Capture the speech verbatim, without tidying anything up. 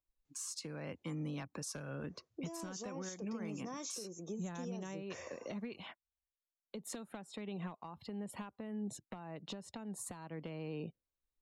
to it in the episode. It's not that we're ignoring it. Yeah, I mean, I every it's so frustrating how often this happens, but just on Saturday,